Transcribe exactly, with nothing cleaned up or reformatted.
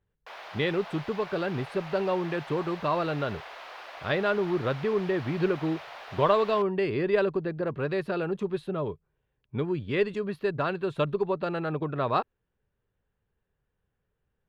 నేను చుట్టుపక్కల నిశ్శబ్దంగా ఉండే చోటు కావాలన్నాను, అయినా నువ్వు రద్దీ ఉండే వీధులకు, గొడవగా ఉండే ఏరియాలకు దగ్గర ప్రదేశాలను చూపిస్తున్నావు. నువ్వు ఏది చూపిస్తే దానితో సర్దుకుపోతానని అనుకుంటున్నావా?